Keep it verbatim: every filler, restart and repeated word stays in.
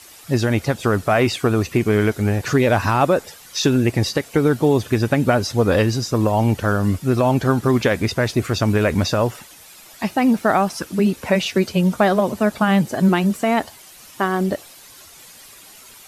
Is there any tips or advice for those people who are looking to create a habit so that they can stick to their goals? Because I think that's what it is. It's the long-term, the long-term project, especially for somebody like myself. I think for us, we push routine quite a lot with our clients and mindset. And